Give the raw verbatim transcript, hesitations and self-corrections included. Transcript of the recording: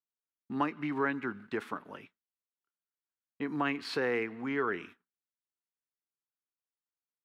might be rendered differently. It might say weary,